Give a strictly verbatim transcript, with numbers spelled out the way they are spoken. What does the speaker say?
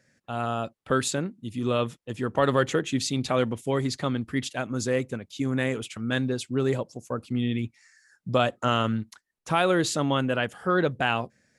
uh, person. If you love, if you're a part of our church, you've seen Tyler before. He's come and preached at Mosaic, done a Q and A. It was tremendous, really helpful for our community. But um, Tyler is someone that I've heard about